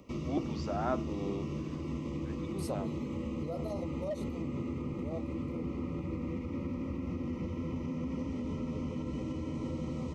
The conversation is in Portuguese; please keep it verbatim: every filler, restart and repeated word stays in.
Cubo usado, é tudo usado. Lá na loja do próprio